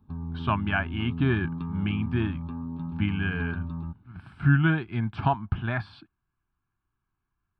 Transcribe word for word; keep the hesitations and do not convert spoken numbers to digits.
som jeg ikke mente ville fylde en tom plads